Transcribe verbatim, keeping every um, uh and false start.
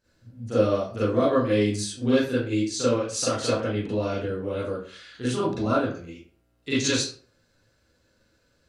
the the Rubbermaids with the meat so it sucks up any blood or whatever. There's no blood in the meat. It just